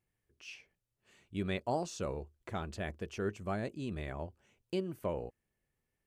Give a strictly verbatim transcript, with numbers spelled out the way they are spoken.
You may also contact the church via email info